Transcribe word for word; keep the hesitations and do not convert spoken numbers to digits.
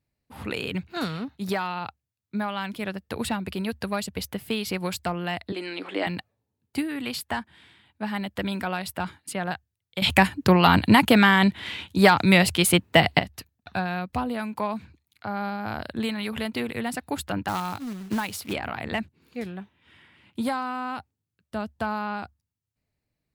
juhliin. Hmm. Ja me ollaan kirjoitettu useampikin juttu voise piste fi-sivustolle linnanjuhlien tyylistä. Vähän, että minkälaista siellä ehkä tullaan näkemään. Ja myöskin sitten, että ö, paljonko ö, linnanjuhlien tyyli yleensä kustantaa hmm. naisvieraille. Kyllä. Ja tota,